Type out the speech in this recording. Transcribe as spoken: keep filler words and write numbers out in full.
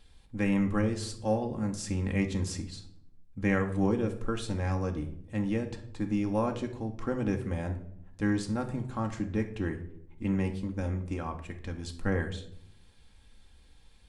They embrace all unseen agencies. They are void of personality, and yet, to the illogical primitive man, there is nothing contradictory in making them the object of his prayers.